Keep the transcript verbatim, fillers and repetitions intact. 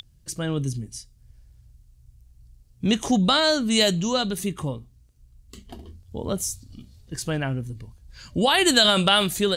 Explain what this means. Mikubal v'yadua b'fi kol. Well, let's explain out of the book. Why did the Rambam feel